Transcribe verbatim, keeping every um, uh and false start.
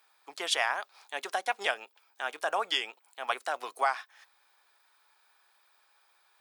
cũng chia sẻ, chúng ta chấp nhận, chúng ta đối diện và chúng ta vượt qua.